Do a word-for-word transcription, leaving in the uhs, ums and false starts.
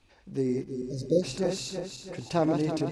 The asbestos contaminated